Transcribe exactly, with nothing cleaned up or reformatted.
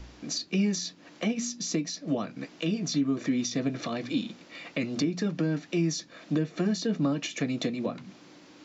is S six one eight zero three seven five E and date of birth is the first of March twenty twenty-one.